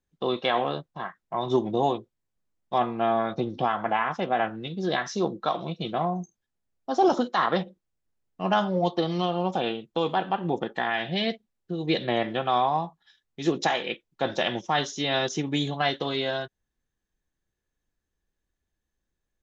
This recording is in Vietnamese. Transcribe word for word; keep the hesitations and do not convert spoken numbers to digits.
tôi kéo thả nó dùng thôi. Còn ờ, thỉnh thoảng mà đá phải vào làm những cái dự án siêu công cộng ấy thì nó nó rất là phức tạp ấy. Nó đang ngố tướng nó, nó phải tôi bắt bắt buộc phải cài hết thư viện nền cho nó. Ví dụ chạy cần chạy một file C- xê pê bê hôm nay tôi ờ,